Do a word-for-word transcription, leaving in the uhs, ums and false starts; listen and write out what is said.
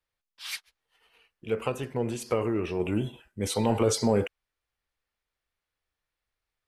Il a pratiquement disparu aujourd'hui, mais son emplacement est